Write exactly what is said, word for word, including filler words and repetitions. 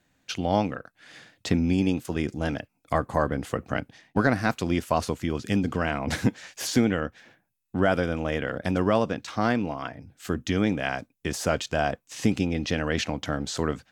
longer to meaningfully limit our carbon footprint. We're going to have to leave fossil fuels in the ground sooner rather than later. And the relevant timeline for doing that is such that thinking in generational terms sort of